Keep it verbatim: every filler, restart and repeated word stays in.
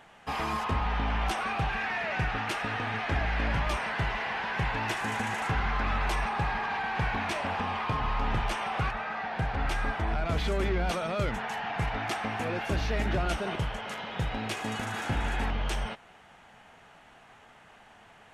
And I'm sure you have at home. Well, it's a shame, Jonathan.